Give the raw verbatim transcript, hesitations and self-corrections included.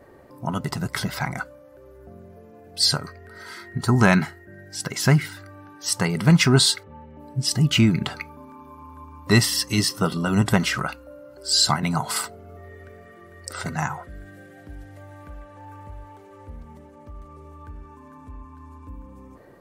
on a bit of a cliffhanger. So, until then, stay safe, stay adventurous, and stay tuned. This is the Lone Adventurer, signing off. For now.